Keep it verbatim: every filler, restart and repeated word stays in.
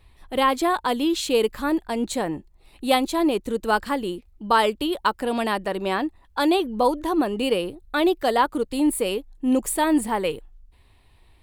राजा अली शेरखान अंचन यांच्या नेतृत्वाखाली बाल्टी आक्रमणादरम्यान अनेक बौद्ध मंदिरे आणि कलाकृतींचे नुकसान झाले.